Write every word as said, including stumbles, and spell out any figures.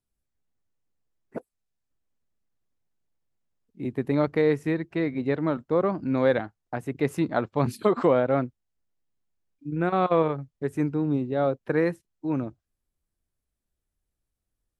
Y te tengo que decir que Guillermo del Toro no era. Así que sí, Alfonso Cuarón. No, me siento humillado. Tres uno.